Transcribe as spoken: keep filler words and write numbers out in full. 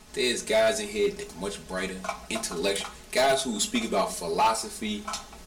There's guys in here that much brighter, intellectual, guys who speak about philosophy,